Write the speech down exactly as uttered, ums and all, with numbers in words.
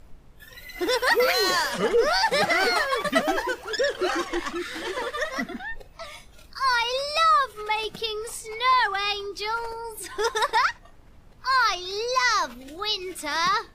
I love making snow angels. I love winter.